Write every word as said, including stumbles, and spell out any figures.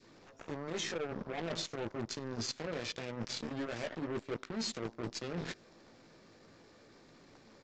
initial one-off-stroke routine is finished and you're happy with your two-stroke routine,